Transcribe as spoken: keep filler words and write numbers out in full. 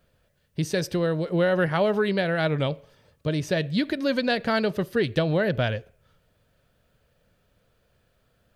He says to her, wherever, however he met her, I don't know. But he said, you could live in that condo for free. Don't worry about it.